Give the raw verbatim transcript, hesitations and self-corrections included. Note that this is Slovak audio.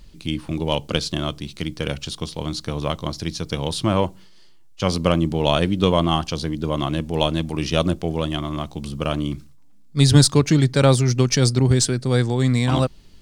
fungoval presne na tých kritériách Československého zákona z tridsiateho ôsmeho Časť zbraní bola evidovaná, časť evidovaná nebola, neboli žiadne povolenia na nákup zbraní. My sme skočili teraz už do čias druhej svetovej vojny, ale